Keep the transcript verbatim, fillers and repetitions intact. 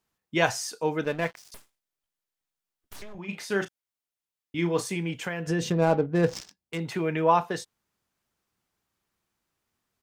Yes, over the next two weeks or so, you will see me transition out of this into a new office.